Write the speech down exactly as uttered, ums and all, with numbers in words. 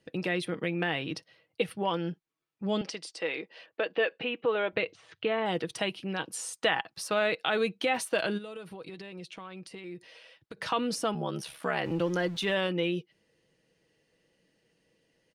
engagement ring made if one wanted to, but that people are a bit scared of taking that step. So I, I would guess that a lot of what you're doing is trying to become someone's friend on their journey